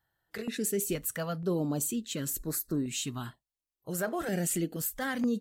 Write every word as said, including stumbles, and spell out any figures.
крыши соседского дома, сейчас пустующего. У забора росли кустарники,